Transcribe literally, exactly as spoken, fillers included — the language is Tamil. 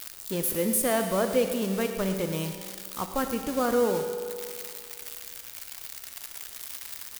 என் ஃப்ரெண்ட்ஸை பர்த்டேக்கு இன்வைட் பண்ணிட்டேனே, அப்பா திட்டுவாரோ?